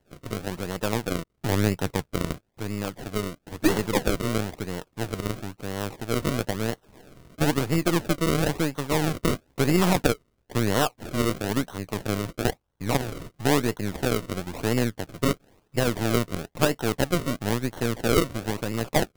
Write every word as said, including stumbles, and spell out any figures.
本当に頭から真ん中にかかってる国がすごい教えてくれた文の服で、僕の人生はすごい分のため、僕のヒートの説明をして関わります。フリーマハート、今夜は、スピリチュアル関係性の人、ロン、暴力に手をする青年たちで、ギャルグループの最高立つ猛実先生を受講されました。